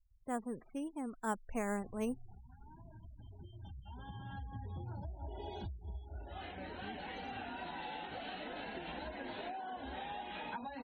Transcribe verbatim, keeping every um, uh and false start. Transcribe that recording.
Doesn't see him, apparently.